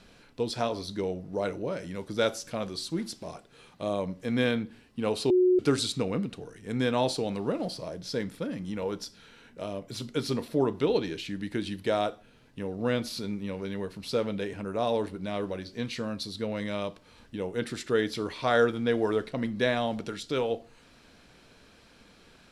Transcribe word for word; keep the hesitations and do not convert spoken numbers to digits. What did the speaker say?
those houses go right away, you know, because that's kind of the sweet spot. Um, and then, you know, so there's just no inventory. And then also on the rental side, same thing. You know, it's uh, it's it's an affordability issue because you've got, you know, rents and, you know, anywhere from seven to eight hundred dollars, but now everybody's insurance is going up. You know, interest rates are higher than they were. They're coming down, but they're still